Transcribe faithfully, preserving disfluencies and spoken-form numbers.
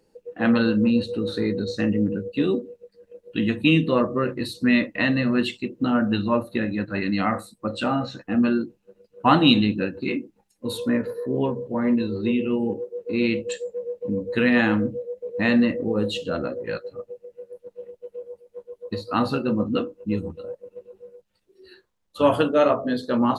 M L means to से the centimetre cube. तो यकीनी तौर पर इसमें एन ए ओ एच कितना डिजोल्व किया गया था, यानी आठ सौ पचास एम एल पानी लेकर के उसमें चार पॉइंट ज़ीरो आठ gram N A O H डाला गया था। इस आंसर का मतलब ये होता है। तो आखिरकार आपने इसका मास